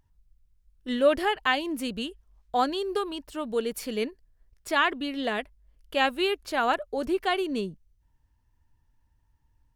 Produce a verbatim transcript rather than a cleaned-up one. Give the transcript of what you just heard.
লোঢার আইনজীবী অনিন্দ্য মিত্র বলেছিলেন, চার বিড়লার ক্যাভিয়েট চাওয়ার অধিকারই নেই।